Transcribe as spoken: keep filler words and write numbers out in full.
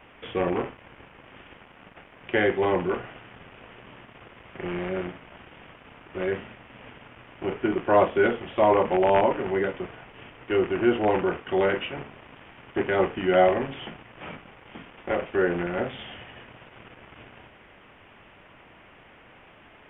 summer, Cave Lumber, and they went through the process and sawed up a log, and we got to go through his lumber collection, pick out a few items. That's very nice.